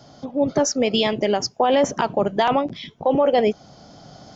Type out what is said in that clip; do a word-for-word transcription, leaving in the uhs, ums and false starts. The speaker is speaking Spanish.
juntas mediante las cuales acordaban cómo organizar